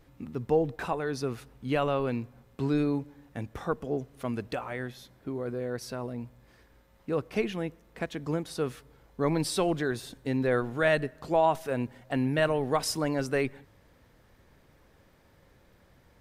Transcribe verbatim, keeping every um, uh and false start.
the bold colors of yellow and blue and purple from the dyers who are there selling. You'll occasionally catch a glimpse of Roman soldiers in their red cloth and, and metal rustling as they